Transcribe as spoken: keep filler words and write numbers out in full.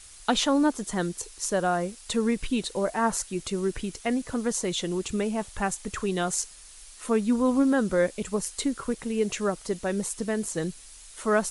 "I shall not attempt," said I, "to repeat or ask you to repeat any conversation which may have passed between us, for you will remember it was too quickly interrupted by Mister Benson for us